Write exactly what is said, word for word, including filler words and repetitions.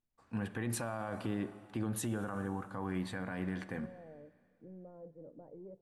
Un'esperienza che ti consiglio tramite Workaway se avrai del tempo. Eh, immagino, ma io